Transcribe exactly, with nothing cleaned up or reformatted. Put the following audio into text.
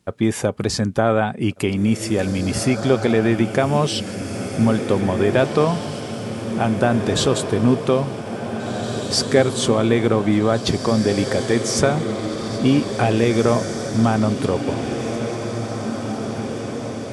La pieza presentada y que inicia il miniciclo che le dedicamos molto moderato, andante sostenuto, scherzo allegro vivace con delicatezza e allegro ma non troppo.